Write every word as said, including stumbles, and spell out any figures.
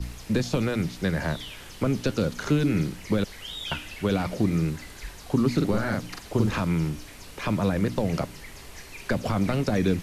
dissonance เนี่ยนะฮะมันจะเกิดขึ้นเวลาเวลาคุณคุณรู้สึกว่าคุณทำทำอะไรไม่ตรงกับกับความตั้งใจเดิม